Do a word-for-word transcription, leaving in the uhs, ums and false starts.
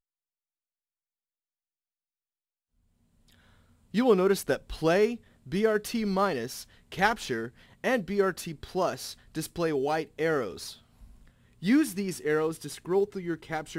You will notice that Play, B R T minus, Capture, and B R T plus display white arrows. Use these arrows to scroll through your capture